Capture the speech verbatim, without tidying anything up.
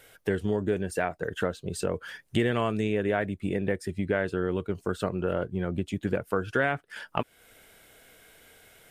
there's more goodness out there. Trust me. So get in on the, uh, the I D P index. If you guys are looking for something to, you know, get you through that first draft. I'm